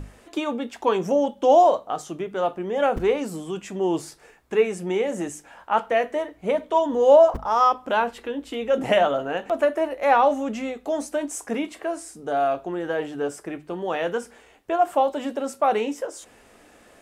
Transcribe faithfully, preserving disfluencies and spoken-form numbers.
Que o Bitcoin voltou a subir pela primeira vez nos últimos três meses, a Tether retomou a prática antiga dela, né? A Tether é alvo de constantes críticas da comunidade das criptomoedas pela falta de transparência